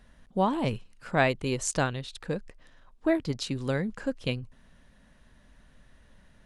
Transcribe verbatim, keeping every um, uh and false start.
"Why," cried the astonished cook, "where did you learn cooking?"